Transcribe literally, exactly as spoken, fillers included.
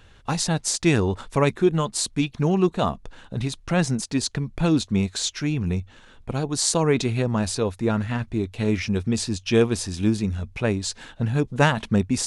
I sat still, for I could not speak nor look up, and his presence discomposed me extremely, but I was sorry to hear myself the unhappy occasion of Missus Jervis's losing her place, and hope that may be